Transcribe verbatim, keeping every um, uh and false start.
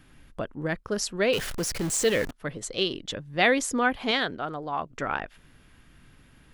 But reckless Rafe was considered, for his age, a very smart hand on a log drive.